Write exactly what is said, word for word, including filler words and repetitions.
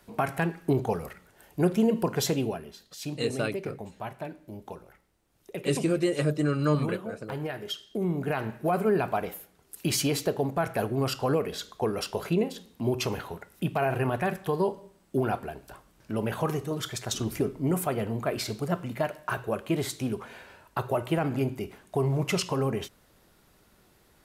Compartan un color. No tienen por qué ser iguales, simplemente Exacto. que compartan un color. El que es que eso tiene, eso tiene un nombre. Luego añades un gran cuadro en la pared. Y si este comparte algunos colores con los cojines, mucho mejor. Y para rematar todo, una planta. Lo mejor de todo es que esta solución no falla nunca y se puede aplicar a cualquier estilo, a cualquier ambiente, con muchos colores.